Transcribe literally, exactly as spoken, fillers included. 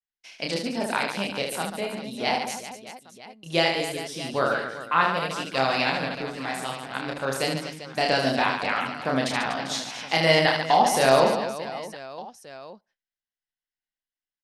And just because I can't get something yet, yet is the key word. I'm going to keep going. I'm going to prove to myself that I'm the person that doesn't back down from a challenge. And then also,